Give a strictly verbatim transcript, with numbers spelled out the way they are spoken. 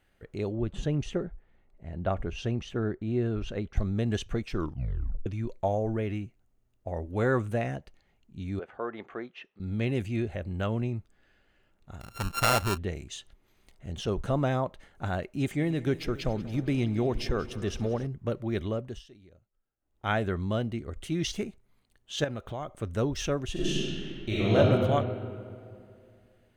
Elwood Seamster, and Doctor Seamster is a tremendous preacher. If you already are aware of that, you have heard him preach. Many of you have known him uh, from childhood days. And so come out. Uh, if you're in the Good Church home, you be in your church this morning, but we'd love to see you either Monday or Tuesday, seven o'clock for those services, eleven o'clock